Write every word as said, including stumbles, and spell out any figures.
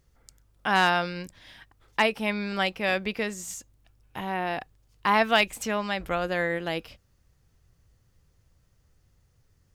Um, I came like uh, because uh, I have like still my brother like